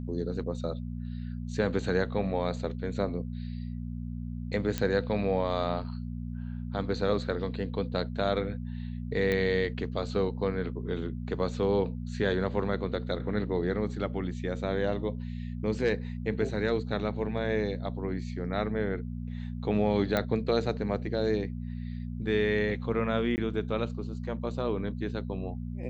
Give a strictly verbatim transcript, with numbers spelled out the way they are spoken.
pudiérase pasar. O sea, empezaría como a estar pensando, empezaría como a, a empezar a buscar con quién contactar, eh, qué pasó con el, el- qué pasó, si hay una forma de contactar con el gobierno, si la policía sabe algo, no sé, empezaría a buscar la forma de aprovisionarme, ver como ya con toda esa temática de, de coronavirus, de todas las cosas que han pasado, uno empieza como